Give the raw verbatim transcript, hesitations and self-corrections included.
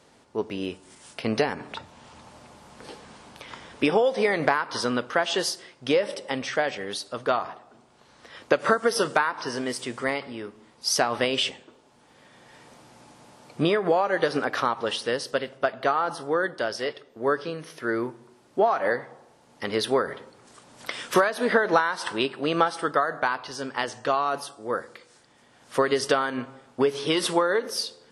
will be condemned. Behold here in baptism the precious gift and treasures of God. The purpose of baptism is to grant you salvation. Mere water doesn't accomplish this, but, it, but God's Word does it, working through water and His Word. For as we heard last week, we must regard baptism as God's work. For it is done with His words,